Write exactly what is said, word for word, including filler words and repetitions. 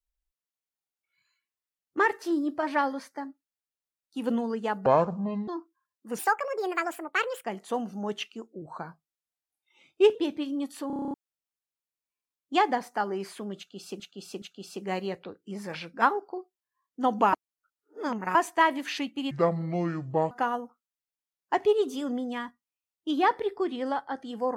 «Мартини, пожалуйста», – кивнула я бармену, высокому длинноволосому парню с кольцом в мочке уха. «И пепельницу». Я достала из сумочки сечки-сечки сигарету и зажигалку, но бармен, поставивший передо мною бокал, опередил меня, и я прикурила от его